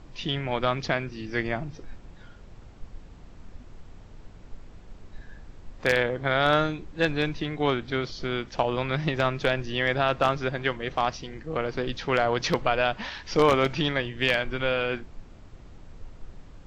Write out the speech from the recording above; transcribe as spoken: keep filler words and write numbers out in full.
听某张专辑这个样子。对，可能认真听过的就是草东的那张专辑，因为他当时很久没发新歌了，所以一出来我就把他所有都听了一遍，真的